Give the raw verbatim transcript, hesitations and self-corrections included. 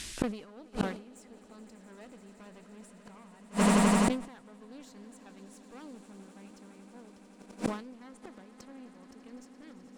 For the old parties who clung to heredity by the grace of God think that revolutions having sprung from the right to revolt, one has the right to revolt against them.